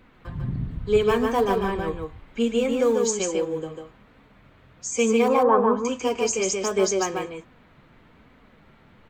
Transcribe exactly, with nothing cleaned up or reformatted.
Levanta la mano, pidiendo un segundo. Señala la música que se está desvaneciendo.